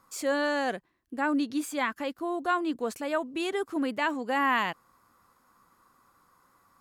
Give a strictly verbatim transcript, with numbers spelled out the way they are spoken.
इसोर, गावनि गिसि आखाइखौ गावनि गस्लायाव बे रोखोमै दाहुगार।